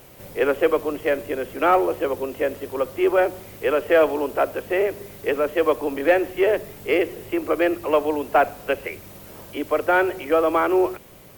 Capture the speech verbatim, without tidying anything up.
És la seva consciència nacional, la seva consciència col·lectiva, és la seva voluntat de ser, és la seva convivència, és simplement la voluntat de ser. I per tant jo demano